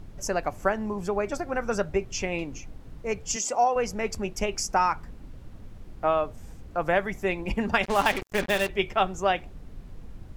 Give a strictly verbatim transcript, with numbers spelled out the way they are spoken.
say like a friend moves away, just like whenever there's a big change, it just always makes me take stock of of everything in my life, and then it becomes like,